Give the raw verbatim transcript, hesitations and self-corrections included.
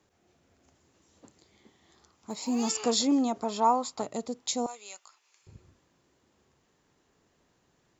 афина скажи мне пожалуйста этот человек